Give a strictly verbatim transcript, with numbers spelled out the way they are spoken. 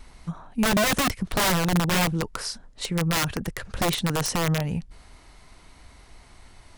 "You're nothing to complain of in the way of looks," she remarked at the completion of the ceremony.